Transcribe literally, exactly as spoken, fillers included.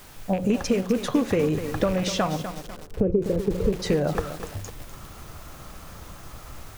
ont été retrouvés dans les champs par des agriculteurs.